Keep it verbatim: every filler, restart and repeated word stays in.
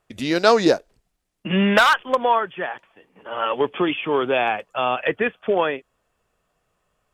Do you know yet? Not Lamar Jackson. Uh, we're pretty sure of that. Uh, at this point,